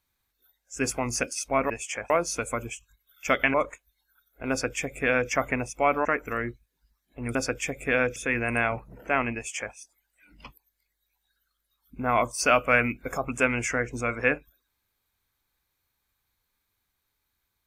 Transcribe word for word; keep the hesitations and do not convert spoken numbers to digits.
So this one sets a spider on this chest. So if I just chuck any luck, unless I check uh, chuck in a spider straight through, and unless I check it, uh, see they're now down in this chest. Now I've set up um, a couple of demonstrations over here.